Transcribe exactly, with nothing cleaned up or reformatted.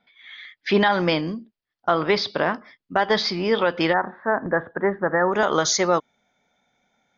Finalment, al vespre, va decidir retirar-se després de veure la seva